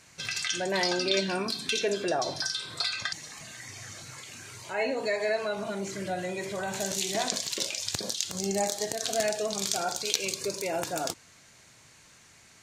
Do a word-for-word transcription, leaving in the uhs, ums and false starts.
बनाएंगे हम chicken pulao. Oil हो गया गरम, अब हम इसमें डालेंगे थोड़ा सा जीरा। जीरा चटक रहा है तो हम साथ ही एक प्याज डाल